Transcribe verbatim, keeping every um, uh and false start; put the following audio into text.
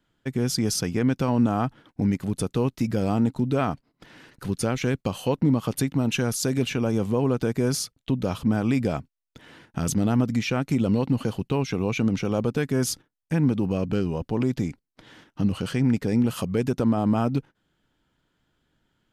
אגס יסיים את העונה ומקבוצתו תיגרע נקודה. קבוצה שפחות ממחצית מאנשי הסגל שלה יבואו לטקס תודח מהליגה. ההזמנה מדגישה כי למרות נוכחותו של ראש הממשלה בטקס, אין מדובר באירוע פוליטי. הנוכחים נקראים לכבד את המעמד